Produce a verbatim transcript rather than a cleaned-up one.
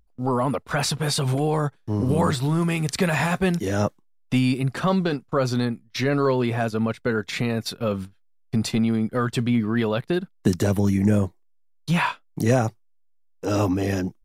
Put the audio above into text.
we're on the precipice of war. Mm-hmm. War's looming. It's going to happen. Yeah. The incumbent president generally has a much better chance of continuing or to be reelected. The devil you know. Yeah. Yeah. Oh, man.